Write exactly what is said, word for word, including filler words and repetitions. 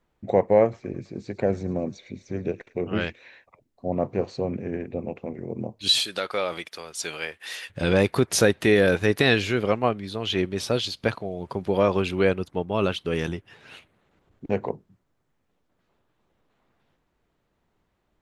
Pourquoi pas? C'est c'est- c'est quasiment difficile d'être heureux Ouais. quand on n'a personne et dans notre environnement. Je suis d'accord avec toi, c'est vrai. Euh, ben, écoute, ça a été, euh, ça a été un jeu vraiment amusant. J'ai aimé ça. J'espère qu'on qu'on pourra rejouer à un autre moment. Là, je dois y aller. D'accord.